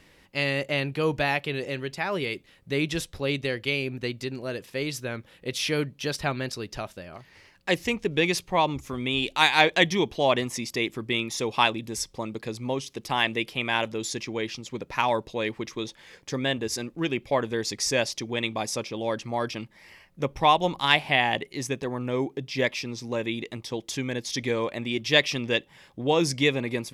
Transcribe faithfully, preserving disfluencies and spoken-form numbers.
and, and go back and, and retaliate. They just played their game. They didn't let it faze them. It showed just how mentally tough they are. I think the biggest problem for me, I, I, I do applaud N C State for being so highly disciplined, because most of the time they came out of those situations with a power play, which was tremendous and really part of their success to winning by such a large margin. The problem I had is that there were no ejections levied until two minutes to go, and the ejection that was given against